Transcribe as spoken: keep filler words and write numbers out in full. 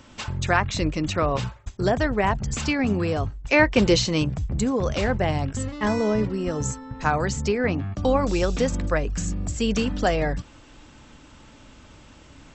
traction control, leather-wrapped steering wheel, air conditioning, dual airbags, alloy wheels, power steering, four-wheel disc brakes, C D player.